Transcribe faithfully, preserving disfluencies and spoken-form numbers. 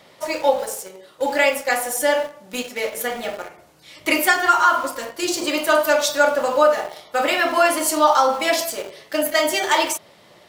области, Украинской ССР в битве за Днепр. тридцатого августа тысяча девятьсот сорок четвёртого года во время боя за село Албешти Константин Алексеевич